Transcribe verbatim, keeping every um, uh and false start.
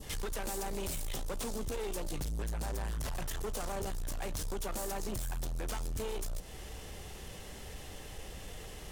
Uchagalani, Wachugutela, Uchagala, Uchagala, Uchagalazi, Bebakte.